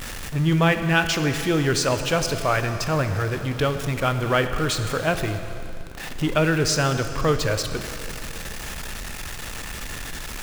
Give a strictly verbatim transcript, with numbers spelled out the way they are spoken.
And you might naturally feel yourself justified in telling her that you don't think I'm the right person for Effie. He uttered a sound of protest, but